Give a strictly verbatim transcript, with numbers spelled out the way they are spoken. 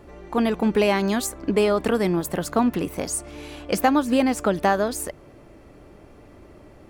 con el cumpleaños de otro de nuestros cómplices. Estamos bien escoltados